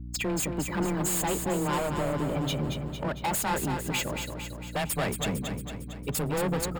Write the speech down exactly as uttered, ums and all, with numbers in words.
Streams are becoming a site reliability engine, or S R E for short. That's right, Jane. It's a role that's